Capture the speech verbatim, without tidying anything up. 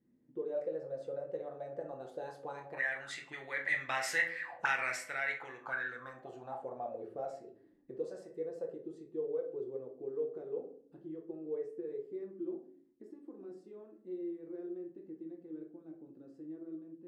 tutorial que les mencioné anteriormente, en donde ustedes pueden crear un sitio web en base a arrastrar y colocar elementos de una forma muy fácil. Entonces, si tienes aquí tu sitio web, pues bueno, colócalo. Aquí yo pongo este de ejemplo. Esta información eh, realmente que tiene que ver con la contraseña realmente